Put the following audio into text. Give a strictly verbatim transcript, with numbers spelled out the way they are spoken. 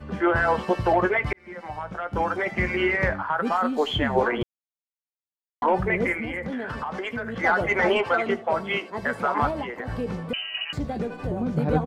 जो है उसको तोड़ने के लिए, मुहासरा तोड़ने के लिए हर बार कोशिशें हो रही हैं रोकने के लिए। अभी तक सियासी नहीं बल्कि फौजी इक़दाम किए हैं।